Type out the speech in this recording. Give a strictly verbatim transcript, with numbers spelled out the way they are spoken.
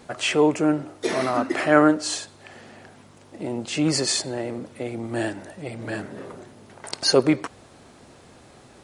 our children, on our parents. In Jesus' name, amen. Amen. So be